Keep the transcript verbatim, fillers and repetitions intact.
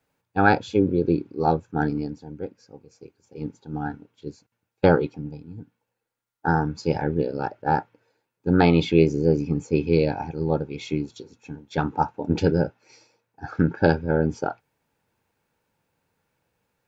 Now, I actually really love mining the Endzone bricks, obviously, because they insta-mine, which is very convenient. Um, so yeah, I really like that. The main issue is, is, as you can see here, I had a lot of issues just trying to jump up onto the um, purple and such.